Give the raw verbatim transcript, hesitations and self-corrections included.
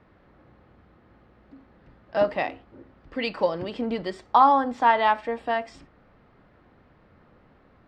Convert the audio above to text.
Okay, pretty cool. And we can do this all inside After Effects.